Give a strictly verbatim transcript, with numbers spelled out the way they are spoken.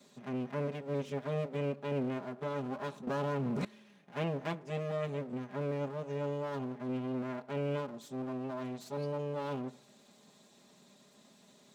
عن عمرو بن شعيب أن أباه أخبره عن عبد الله بن عمرو رضي الله عنهما أن رسول الله صلى الله عليه وسلم